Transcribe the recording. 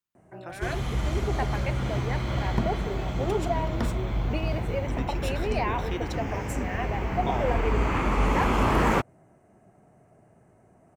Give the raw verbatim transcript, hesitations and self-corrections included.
Teman, ini kita pakai sebanyak seratus lima puluh gram. Diiris-iris seperti ini ya untuk coklatnya, dan kebetulan ini